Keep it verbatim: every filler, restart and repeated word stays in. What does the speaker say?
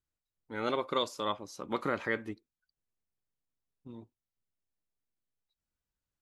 يعني انا بكره الصراحه، الصراحة. بكره الحاجات دي. مم.